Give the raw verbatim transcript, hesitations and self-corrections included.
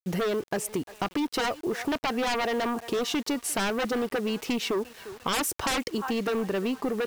धयन् अस्ति। अपि च उष्णपर्यावरणं केषुचित् सार्वजनिकवीथीषु आस्फाल्ट् इतीदं द्रवीकुर्वत्